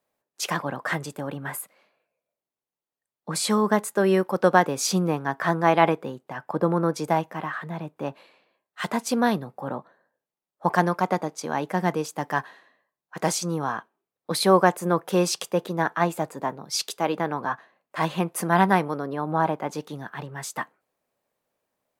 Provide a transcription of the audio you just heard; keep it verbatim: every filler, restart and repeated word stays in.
近頃感じております。お正月という言葉で新年が考えられていた子供の時代から離れて、二十歳前の頃、他の方たちはいかがでしたか。私にはお正月の形式的な挨拶だのしきたりだのが大変つまらないものに思われた時期がありました。